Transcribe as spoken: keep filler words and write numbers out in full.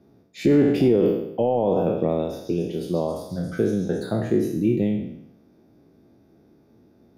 She repealed all her brother's religious laws and imprisoned the country's leading